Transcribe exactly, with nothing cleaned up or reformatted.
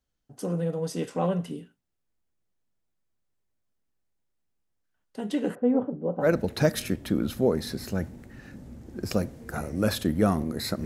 做的那个东西出了问题。但这个可以有很多答案。Incredible texture to his voice. It's like it's like uh, Lester Young or something.